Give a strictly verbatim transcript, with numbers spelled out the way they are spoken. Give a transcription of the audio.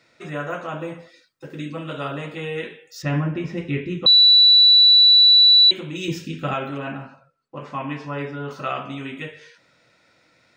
ज़्यादा कर लें, तकरीबन लगा लें कि सेवेंटी से एटी एक भी इसकी कार जो है ना परफॉर्मेंस वाइज ख़राब नहीं हुई कि